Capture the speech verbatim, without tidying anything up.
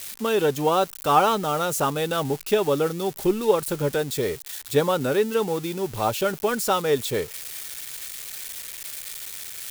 મય રજૂઆત કાળા નાણાં સામેના મુખ્ય વલણનું ખુલ્લું અર્થઘટન છે, જેમાં નરેન્દ્ર મોદીનું ભાષણ પણ સામેલ છે.